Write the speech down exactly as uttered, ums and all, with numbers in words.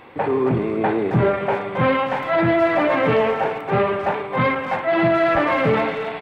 तूने